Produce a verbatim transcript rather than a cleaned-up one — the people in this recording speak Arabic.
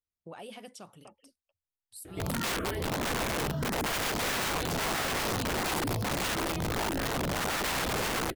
واي حاجه شوكليت، سويت ميلك.